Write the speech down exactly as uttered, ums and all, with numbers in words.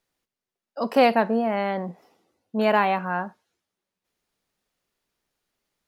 โอเคค่ะพี่แอนมีอะไรอะคะ